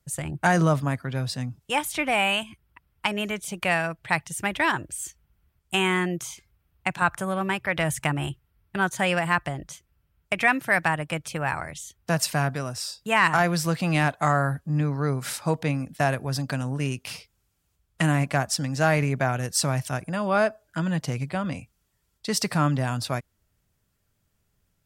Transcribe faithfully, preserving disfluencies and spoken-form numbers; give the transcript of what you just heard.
I love microdosing. Yesterday, I needed to go practice my drums, and I popped a little microdose gummy, and I'll tell you what happened. I drummed for about a good two hours. That's fabulous. Yeah. I was looking at our new roof, hoping that it wasn't going to leak, and I got some anxiety about it, so I thought, you know what? I'm going to take a gummy just to calm down. So I